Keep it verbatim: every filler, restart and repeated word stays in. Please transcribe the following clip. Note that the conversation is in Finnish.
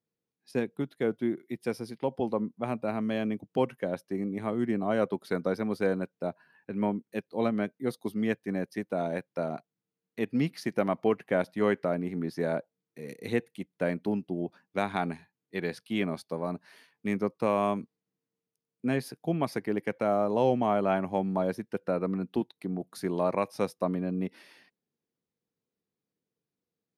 se kytkeytyy itse asiassa sit lopulta vähän tähän meidän niin kuin podcastiin ihan ydinajatukseen tai semmoiseen, että, että me on, että olemme joskus miettineet sitä, että, että miksi tämä podcast joitain ihmisiä hetkittäin tuntuu vähän edes kiinnostavan, niin tota, näissä kummassakin, eli tämä lauma-eläinhomma ja sitten tämä tämmöinen tutkimuksilla ratsastaminen, niin